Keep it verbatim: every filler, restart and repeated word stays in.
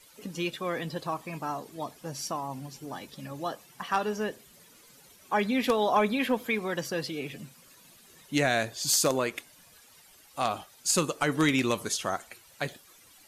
detour into talking about what the song was like. You know, what, how does it, our usual, our usual free word association. Yeah, so like, uh, so th- I really love this track. I,